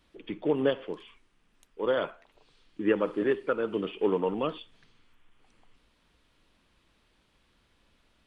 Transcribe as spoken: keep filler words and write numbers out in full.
οπτικό νέφος. Ωραία. Οι διαμαρτυρίες ήταν έντονες όλων μας.